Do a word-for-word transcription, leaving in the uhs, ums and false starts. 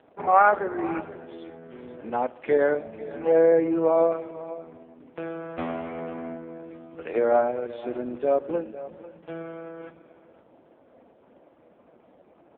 Marguerite, not caring where you are. But here I sit in Dublin,